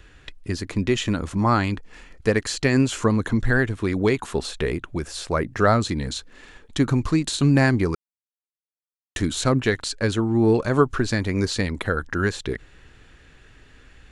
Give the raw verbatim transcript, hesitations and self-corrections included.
is a condition of mind that extends from a comparatively wakeful state with slight drowsiness to complete somnambulism. Two subjects, as a rule, ever presenting the same characteristic.